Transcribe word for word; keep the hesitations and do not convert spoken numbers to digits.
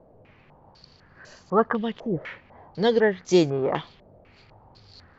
Локомотив. Награждение.